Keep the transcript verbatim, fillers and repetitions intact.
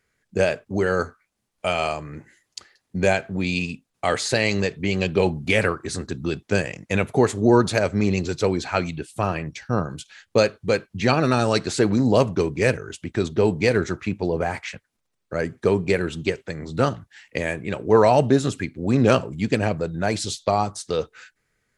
that we're um, that we are saying that being a go-getter isn't a good thing. And of course, words have meanings. It's always how you define terms. But but John and I like to say we love go-getters because go-getters are people of action, right? Go-getters get things done. And, you know, we're all business people. We know you can have the nicest thoughts, the